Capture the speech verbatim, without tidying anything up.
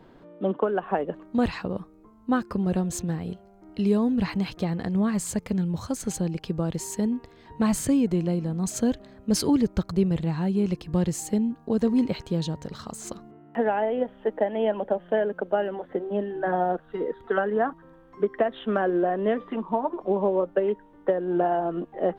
من كل حاجة. مرحبا، معكم مرام اسماعيل. اليوم رح نحكي عن أنواع السكن المخصصة لكبار السن مع السيدة ليلى نصر، مسؤولة تقديم الرعاية لكبار السن وذوي الاحتياجات الخاصة. الرعاية السكنية المتوفرة لكبار المسنين في أستراليا بتشمل نيرسينج هوم، وهو بيت